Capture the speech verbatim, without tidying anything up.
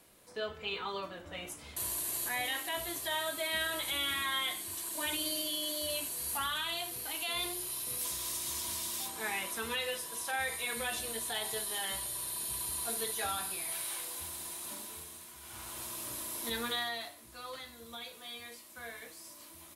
Spill paint all over the place. Alright, I've got this dialed down at twenty-five again. Alright, so I'm going to go start airbrushing the sides of the, of the jaw here. And I'm going to go in light layers first.